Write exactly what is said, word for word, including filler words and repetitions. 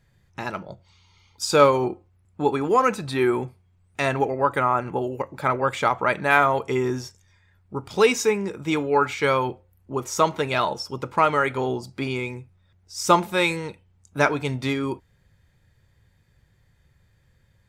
animal. So what we wanted to do, and what we're working on, what we'll kind of workshop right now, is replacing the award show with something else, with the primary goals being something that we can do